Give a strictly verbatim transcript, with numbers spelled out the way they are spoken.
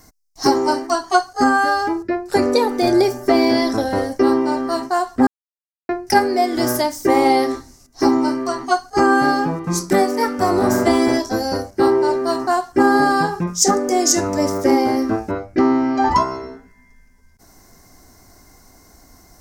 Ha ha ha ha ha, regardez-les faire. Ha ha ha ha ha, comme elles le savent faire. Ha ha ha ha ha, je préfère pas m'en faire. Ha ha ha ha ha, chanter je préfère.